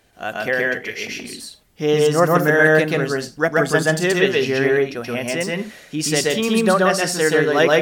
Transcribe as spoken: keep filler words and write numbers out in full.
uh, character issues. His North, North American, American representative is Jerry Johansson. He said teams don't necessarily like